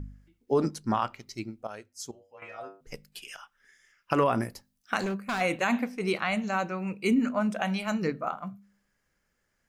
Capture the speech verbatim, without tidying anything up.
und Marketing bei Zoroyal Petcare. Hallo Annette. Hallo Kai, danke für die Einladung in und an die Handelbar.